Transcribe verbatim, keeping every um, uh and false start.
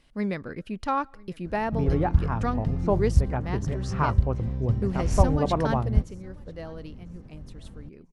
Remember, if you talk, if you babble, if you get drunk, you risk your master's death, who has so much confidence in your fidelity and who answers for you.